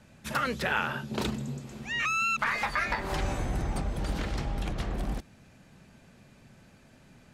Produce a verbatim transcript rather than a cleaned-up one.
Fanta! Fanta, Fanta!